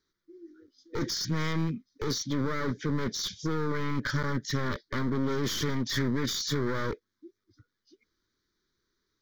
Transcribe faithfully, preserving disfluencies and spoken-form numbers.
Its name is derived from its fluorine content and relation to rich to white.